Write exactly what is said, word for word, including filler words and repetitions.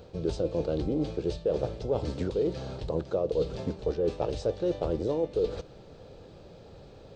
de Saint-Quentin de Mines, que j'espère va pouvoir durer dans le cadre du projet Paris Saclay, par exemple.